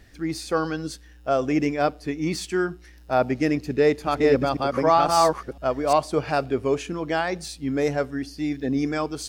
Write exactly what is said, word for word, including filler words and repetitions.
Three sermons uh, leading up to Easter, uh, beginning today talking about the cross. Uh, we also have devotional guides. You may have received an email this